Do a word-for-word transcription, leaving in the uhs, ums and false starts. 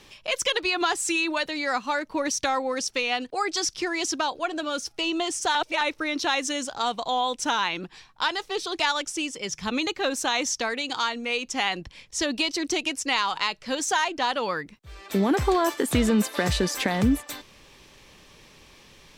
It's going to be a must-see whether you're a hardcore Star Wars fan or just curious about one of the most famous sci-fi franchises of all time. Unofficial Galaxies is coming to Kosai starting on May tenth, so get your tickets now at kosai dot org. Want to pull off the season's freshest trends?